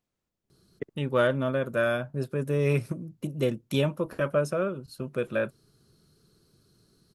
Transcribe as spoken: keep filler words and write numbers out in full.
Igual, no, la verdad, después de, del tiempo que ha pasado, súper, la